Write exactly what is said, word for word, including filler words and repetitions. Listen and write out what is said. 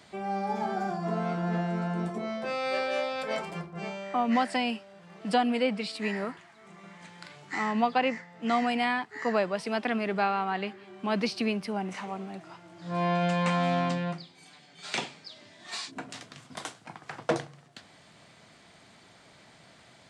म चाहिँ जन्मिँदै दृष्टिविहीन हो। म करिब नौ महिनाको भएपछि मात्र मेरो बाबाआमाले म दृष्टिविहीन छु भन्ने थाहा पाउनुभएको।